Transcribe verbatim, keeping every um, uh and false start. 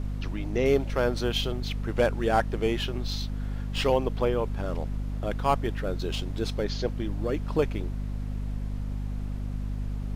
to rename transitions, prevent reactivations, show on the playout panel. Uh, copy a transition just by simply right-clicking